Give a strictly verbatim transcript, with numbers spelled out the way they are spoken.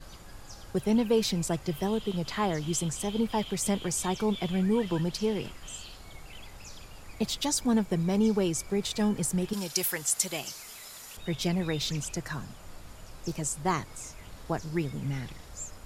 with innovations like developing a tire using seventy-five percent recycled and renewable materials. It's just one of the many ways Bridgestone is making a difference today, for generations to come, because that's what really matters.